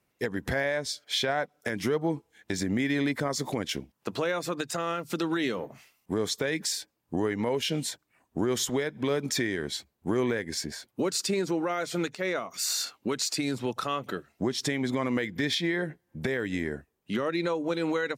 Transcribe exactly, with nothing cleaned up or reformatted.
Every pass, shot, and dribble is immediately consequential. The playoffs are the time for the real. Real stakes, real emotions, real sweat, blood, and tears. Real legacies. Which teams will rise from the chaos? Which teams will conquer? Which team is going to make this year their year? You already know when and where to